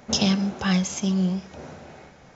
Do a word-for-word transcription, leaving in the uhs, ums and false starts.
campsite